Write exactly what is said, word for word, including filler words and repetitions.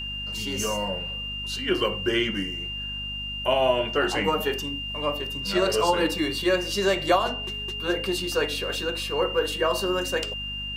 She's young. She is a baby. Um, thirteen. I'm going fifteen. I'm going fifteen. She no, looks older see. too. She looks, she's like young, because she's like short. She looks short, but she also looks like